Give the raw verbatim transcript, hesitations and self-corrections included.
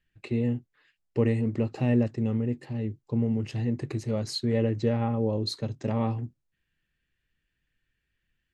que, por ejemplo, acá de Latinoamérica hay como mucha gente que se va a estudiar allá o a buscar trabajo.